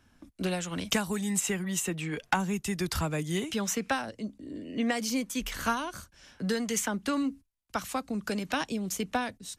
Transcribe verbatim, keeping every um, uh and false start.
de la journée. Caroline Serruis a dû arrêter de travailler. Puis on ne sait pas, une, une maladie génétique rare donne des symptômes parfois qu'on ne connaît pas et on ne sait pas ce